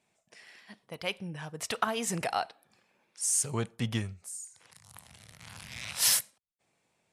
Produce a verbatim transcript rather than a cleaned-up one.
They're taking the hobbits to Isengard. So it begins.